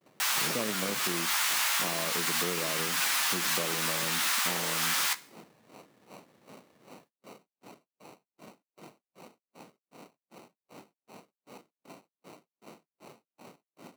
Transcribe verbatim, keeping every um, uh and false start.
Scotty Murphy uh, is a bull rider. He's a buddy of mine. Um,